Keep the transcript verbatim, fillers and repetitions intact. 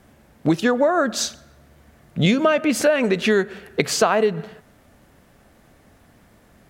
with your words. You might be saying that you're excited